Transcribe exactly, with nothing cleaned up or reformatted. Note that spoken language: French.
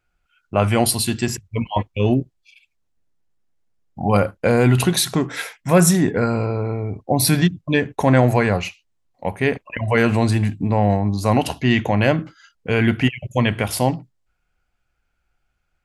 La vie en société, c'est vraiment un chaos. Ouais. Euh, le truc, c'est que, vas-y, euh, on se dit qu'on est, qu'on est en voyage. OK? On est en voyage dans, une- dans un autre pays qu'on aime. Euh, le pays où on connaît personne.